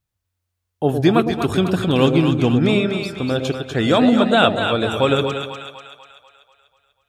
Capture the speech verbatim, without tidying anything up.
עובדים על פיתוחים טכנולוגיים דומים, זאת אומרת שכיום הוא מדע, אבל יכול להיות